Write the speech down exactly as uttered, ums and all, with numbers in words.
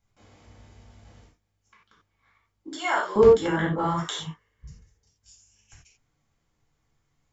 Диалоги о рыбалке.